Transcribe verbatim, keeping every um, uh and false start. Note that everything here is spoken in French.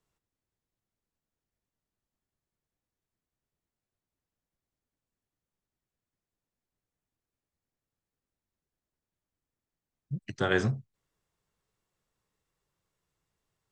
Et t'as raison.